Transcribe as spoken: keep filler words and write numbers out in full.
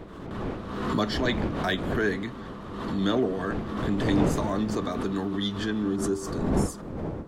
Much like Eikrigg, Melor contains songs about the Norwegian resistance.